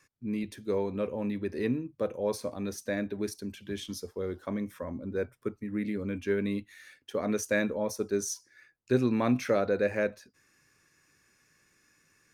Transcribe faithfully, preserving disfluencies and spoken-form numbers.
need to go not only within, but also understand the wisdom traditions of where we're coming from. And that put me really on a journey to understand also this little mantra that I had